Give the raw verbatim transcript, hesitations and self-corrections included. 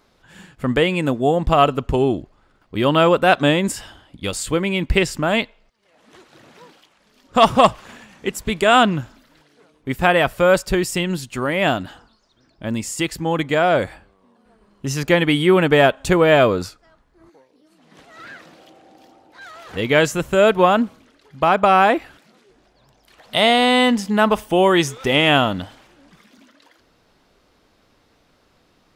from being in the warm part of the pool. We all know what that means. You're swimming in piss, mate. Oh, it's begun. We've had our first two Sims drown. Only six more to go. This is going to be you in about two hours. There goes the third one. Bye-bye. And number four is down.